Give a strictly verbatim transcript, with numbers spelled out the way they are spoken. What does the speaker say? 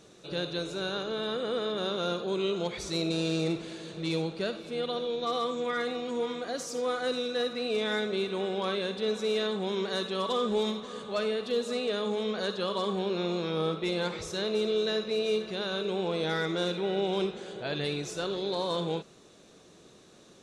جزاء المحسنين ليكفر الله عنهم أسوأ الذي عملوا ويجزيهم أجرهم ويجزيهم أجرهم بأحسن الذي كانوا يعملون. أليس الله